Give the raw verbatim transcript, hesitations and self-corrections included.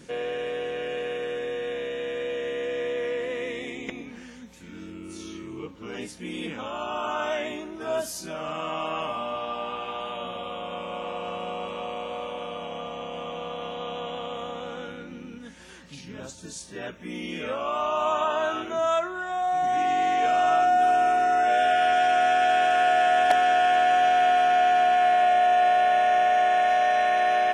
To a place behind the sun, just a step beyond the beyond the